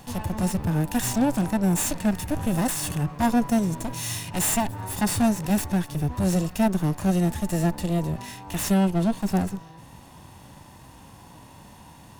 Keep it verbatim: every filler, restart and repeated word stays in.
qui est proposé par CarScience dans le cadre d'un cycle un petit peu plus vaste sur la parentalité. Et c'est Françoise Gaspard qui va poser le cadre, coordinatrice des ateliers de CarScience. Bonjour Françoise.